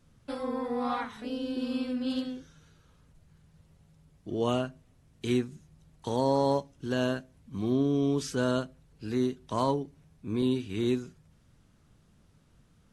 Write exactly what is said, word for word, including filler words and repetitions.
الرحيم وإذ قال موسى لقومه